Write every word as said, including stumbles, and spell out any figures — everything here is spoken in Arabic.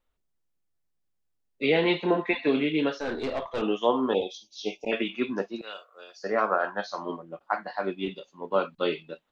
يعني أنتِ ممكن تقولي لي مثلًا إيه أكتر نظام أنتِ شايفاه بيجيب نتيجة آآ سريعة مع الناس عمومًا، لو حد حابب يبدأ في موضوع الdiet ده؟